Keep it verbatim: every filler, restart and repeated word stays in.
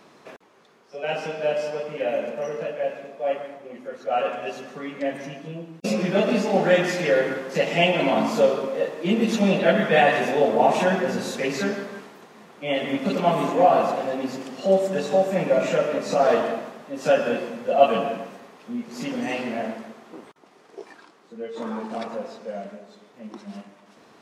So that's what, that's what the, uh, the prototype bed looked like when we first got it, this pre-antiquing. We built these little rigs here to hang them on. So in between every badge is a little washer, there's a spacer, and we put them on these rods, and then these whole, this whole thing got shoved inside, inside the, the oven. And you can see them hanging there. So there's some of the contest badges hanging there.